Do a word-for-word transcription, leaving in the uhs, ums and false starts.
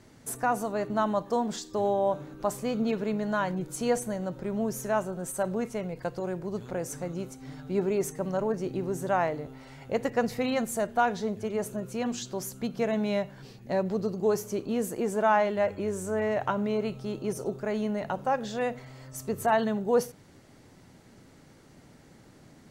Сказывает нам о том, что последние времена не тесно и напрямую связаны с событиями, которые будут происходить в еврейском народе и в Израиле. Эта конференция также интересна тем, что спикерами будут гости из Израиля, из Америки, из Украины, а также специальным гостем